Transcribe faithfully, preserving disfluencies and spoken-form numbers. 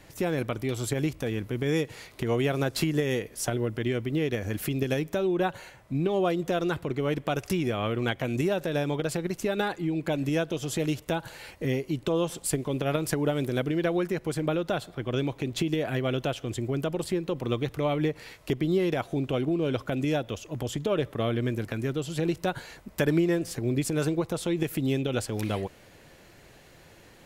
El Partido Socialista y el P P D, que gobierna Chile, salvo el periodo de Piñera, desde el fin de la dictadura, no va a internas porque va a ir partida. Va a haber una candidata de la democracia cristiana y un candidato socialista, eh, y todos se encontrarán seguramente en la primera vuelta y después en balotaje. Recordemos que en Chile hay balotaje con cincuenta por ciento, por lo que es probable que Piñera, junto a alguno de los candidatos opositores, probablemente el candidato socialista, terminen, según dicen las encuestas hoy, definiendo la segunda vuelta.